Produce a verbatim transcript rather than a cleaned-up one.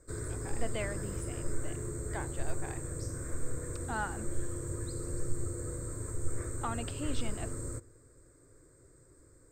Okay. That they're the same thing. Gotcha, okay. Um, on occasion, a